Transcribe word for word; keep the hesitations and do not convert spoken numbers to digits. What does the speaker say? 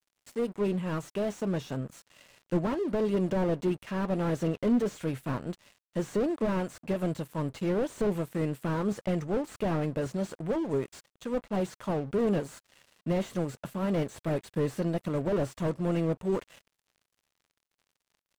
their greenhouse gas emissions. The one billion dollars Decarbonising Industry Fund has seen grants given to Fonterra, Silverfern Farms and wool-scouring business Woolworths to replace coal burners. National's finance spokesperson Nicola Willis told Morning Report